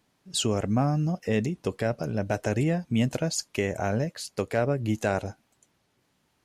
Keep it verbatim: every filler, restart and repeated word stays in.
Su hermano Eddie tocaba la batería mientras que Alex tocaba guitarra.